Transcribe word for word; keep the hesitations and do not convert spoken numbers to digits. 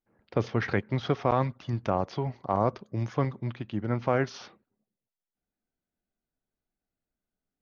Das Vollstreckungsverfahren dient dazu, Art, Umfang und ggf.